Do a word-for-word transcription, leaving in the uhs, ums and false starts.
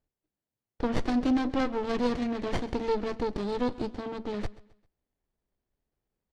Konstantinopla Bulgariaren erasotik libratu eta gero ikonoklastak.